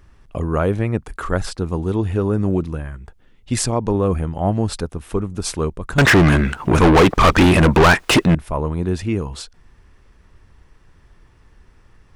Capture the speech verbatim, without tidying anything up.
Arriving at the crest of a little hill in the woodland, he saw below him, almost at the foot of the slope, a countryman with a white puppy and a black kitten following at his heels.